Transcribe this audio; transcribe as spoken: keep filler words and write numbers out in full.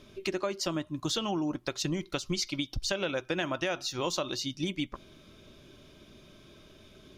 Riikide kaitseametniku sõnul uuritakse nüüd, kas miski viitab sellele, et Venemaa teadis või osalesid Liibi